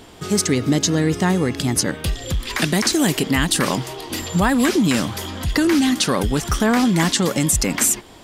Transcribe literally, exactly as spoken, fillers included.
History of medullary thyroid cancer. I bet you like it natural. Why wouldn't you? Go natural with Clairol Natural Instincts.